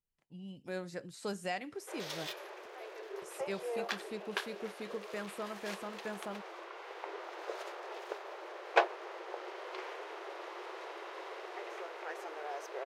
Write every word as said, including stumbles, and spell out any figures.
Hum, Eu já- sou zero impulsiva. Eu fico, fico, fico, fico pensando, pensando, pensando.